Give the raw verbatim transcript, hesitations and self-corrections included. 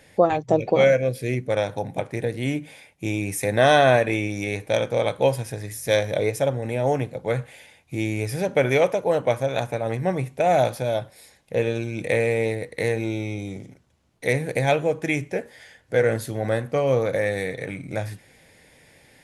cual, tal cual. Recuerdo, sí, para compartir allí y cenar y estar toda la cosa, se, se- había esa armonía única, pues, y eso se perdió hasta con el pasar, hasta la misma amistad, o sea, el, eh, el- es, es algo triste, pero en su momento eh, el- la